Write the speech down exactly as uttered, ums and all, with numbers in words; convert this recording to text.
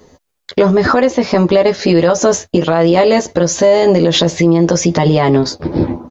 Los mejores ejemplares fibrosos y radiales proceden de los yacimientos italianos.